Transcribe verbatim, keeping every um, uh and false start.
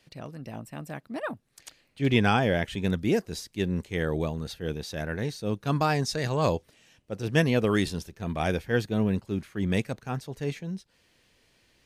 held in downtown Sacramento. Judy and I are actually going to be at the Skin Care Wellness Fair this Saturday, so come by and say hello. But there's many other reasons to come by. The fair is going to include free makeup consultations,